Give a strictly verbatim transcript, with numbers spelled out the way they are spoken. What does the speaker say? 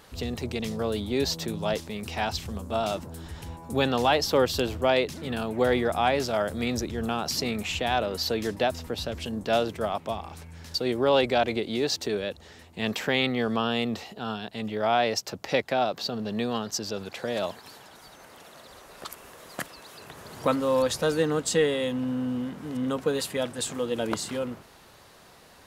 into getting really used to light being cast from above. When the light source is right, you know, where your eyes are, it means that you're not seeing shadows, so your depth perception does drop off. So you really got to get used to it and train your mind uh, and your eyes to pick up some of the nuances of the trail. Cuando estás de noche no puedes fiarte solo de la visión.